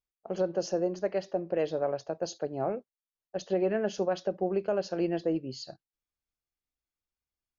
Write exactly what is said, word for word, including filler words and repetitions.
Els antecedents d'aquesta empresa de l'Estat espanyol es tragueren a subhasta pública a les salines d'Eivissa.